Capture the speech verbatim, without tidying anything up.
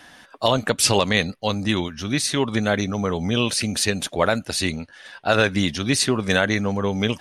A l'encapçalament, on diu «Judici ordinari número mil cinc-cents quaranta-cinc», ha de dir «Judici ordinari número mil